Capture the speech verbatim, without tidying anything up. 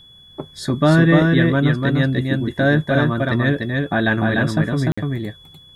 Su padre y hermanos tenían dificultades para mantener a la numerosa familia.